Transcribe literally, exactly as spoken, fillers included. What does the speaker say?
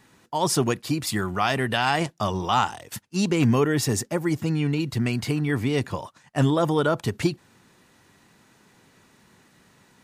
Also what keeps your ride or die alive. eBay Motors has everything you need to maintain your vehicle and level it up to peak.